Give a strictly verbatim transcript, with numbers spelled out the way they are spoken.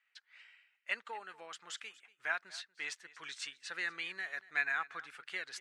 Angående vores måske verdens bedste politi, så vil jeg mene, at man er på de forkerte